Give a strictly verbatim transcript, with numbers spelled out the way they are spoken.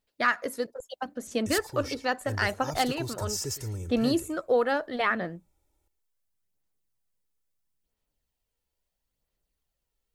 Ja, es wird passieren, was passieren wird, und ich werde es dann einfach erleben und genießen oder lernen.